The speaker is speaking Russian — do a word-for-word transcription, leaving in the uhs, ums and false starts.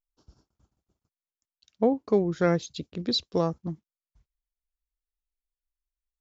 окко ужастики бесплатно